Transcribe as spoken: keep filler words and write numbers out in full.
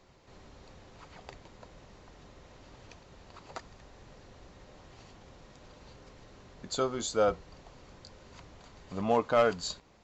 It's obvious that the more cards